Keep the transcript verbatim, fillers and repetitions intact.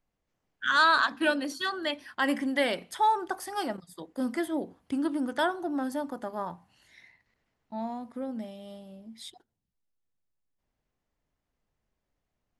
아, 아, 그러네. 쉬었네. 아니, 근데 처음 딱 생각이 안 났어. 그냥 계속 빙글빙글 다른 것만 생각하다가, 아, 그러네. 쉬...